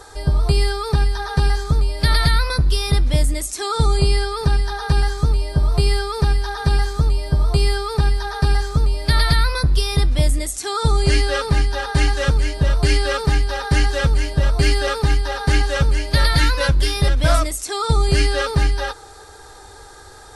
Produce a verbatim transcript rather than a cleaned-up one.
I'ma get a business to you. I'ma get a business to you.